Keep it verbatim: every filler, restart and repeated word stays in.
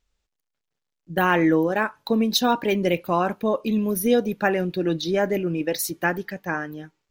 Da allora cominciò a prendere corpo il Museo di Paleontologia dell'Università di Catania.